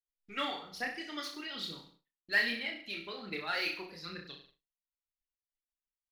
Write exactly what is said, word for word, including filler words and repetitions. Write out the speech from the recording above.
No, ¿sabes qué es lo más curioso? La línea del tiempo donde va Echo, que es donde todo